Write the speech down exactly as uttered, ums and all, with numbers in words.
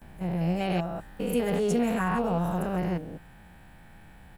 เดี๋ยวสิบนาทีใช่ไหมคะที่บอกว่าเขาจะมาถึง